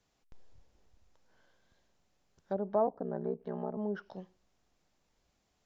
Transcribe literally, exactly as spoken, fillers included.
рыбалка на летнюю мормышку